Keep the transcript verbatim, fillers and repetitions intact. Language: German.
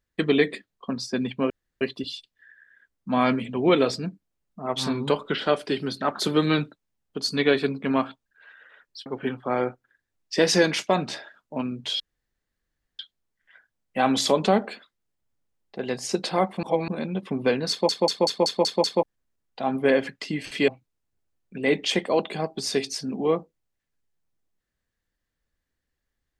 hibbelig, konntest ja nicht mal richtig mal mich in Ruhe lassen. Hab's dann Mhm. doch geschafft, dich ein bisschen abzuwimmeln, kurz ein Nickerchen gemacht. Das war auf jeden Fall sehr, sehr entspannt. Und ja, am Sonntag, der letzte Tag vom Wochenende, vom Wellness, da haben wir effektiv hier Late Checkout gehabt bis sechzehn Uhr.